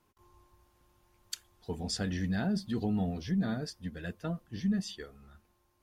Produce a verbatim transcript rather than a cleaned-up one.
Provençal Junas, du roman Junas, du bas latin Junatium.